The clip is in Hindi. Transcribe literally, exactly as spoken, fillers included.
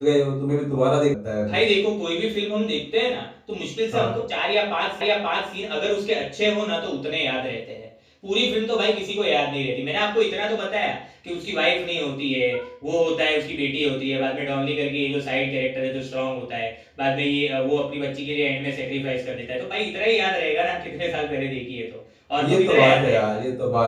गए हो, तुम्हें भी दोबारा देखता है। भाई देखो कोई भी फिल्म हम देखते हैं ना तो मुश्किल से हाँ। हमको चार या पांच या पांच सीन अगर उसके अच्छे हो ना तो उतने याद रहते हैं। पूरी फिल्म तो भाई किसी को याद नहीं रहती। मैंने आपको इतना तो बताया कि उसकी वाइफ नहीं होती है, वो होता है उसकी बेटी होती है, बाद में डॉनली करके जो साइड कैरेक्टर है जो स्ट्रांग होता है, बाद में ये वो अपनी बच्ची के लिए एंड में सेक्रीफाइस कर देता है। तो भाई इतना ही याद रहेगा ना कितने साल पहले देखी है तो। और ये तो बात है यार, ये तो बात